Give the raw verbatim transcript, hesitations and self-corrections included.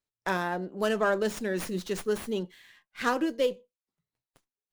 um, one of our listeners who's just listening, how do they